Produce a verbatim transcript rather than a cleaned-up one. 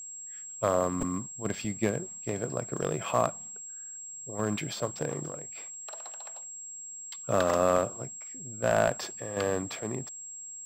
Um, what if you get gave it like a really hot orange or something like uh, like that, and turn the